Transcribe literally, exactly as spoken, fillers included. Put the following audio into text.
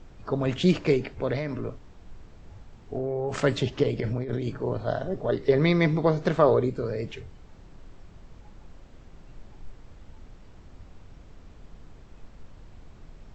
como el cheesecake, por ejemplo. Uff, el cheesecake es muy rico, o sea, cual, es mi mismo postre favorito, de hecho.